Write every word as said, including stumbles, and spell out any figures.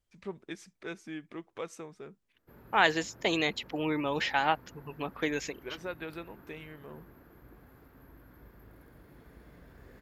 esse, essa preocupação, sabe? Ah, às vezes tem, né? Tipo, um irmão chato, alguma coisa assim. Graças a Deus eu não tenho irmão.